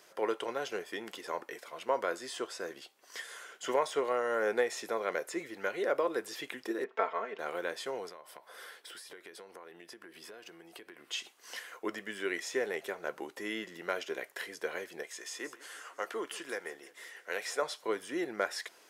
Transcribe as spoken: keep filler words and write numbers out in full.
pour le tournage d'un film qui semble étrangement basé sur sa vie. Souvent sur un incident dramatique, Ville-Marie aborde la difficulté d'être parent et la relation aux enfants. C'est aussi l'occasion de voir les multiples visages de Monica Bellucci. Au début du récit, elle incarne la beauté, l'image de l'actrice de rêve inaccessible, un peu au-dessus de la mêlée. Un accident se produit et le masque